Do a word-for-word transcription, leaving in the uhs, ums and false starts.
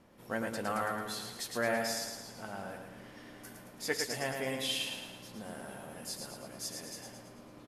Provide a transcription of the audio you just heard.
Remington Arms Express, uh, six and a half inch. No, that's not what it says.